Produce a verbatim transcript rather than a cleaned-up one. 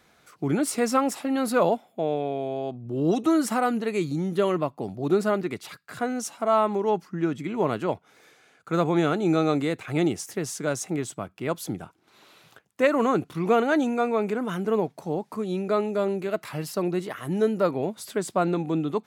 우리는 세상 살면서요, 어, 모든 사람들에게 인정을 받고 모든 사람들에게 착한 사람으로 불려지길 원하죠. 그러다 보면 인간관계에 당연히 스트레스가 생길 수밖에 없습니다. 때로는 불가능한 인간관계를 만들어 놓고 그 인간관계가 달성되지 않는다고 스트레스 받는 분들도